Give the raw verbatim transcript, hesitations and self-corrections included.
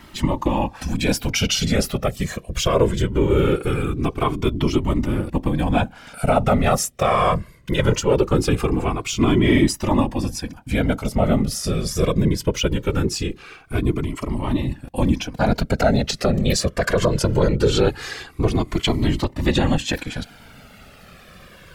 Mieliśmy około dwudziestu czy trzydziestu takich obszarów, gdzie były naprawdę duże błędy popełnione. Rada Miasta nie wiem, czy była do końca informowana, przynajmniej strona opozycyjna. Wiem, jak rozmawiam z, z radnymi z poprzedniej kadencji, nie byli informowani o niczym. Ale to pytanie, czy to nie są tak rażące błędy, że można pociągnąć do odpowiedzialności jakiegoś?